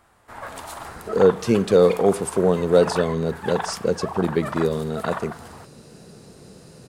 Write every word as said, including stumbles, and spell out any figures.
a team to oh for four in the red zone, that, that's, that's a pretty big deal, and I think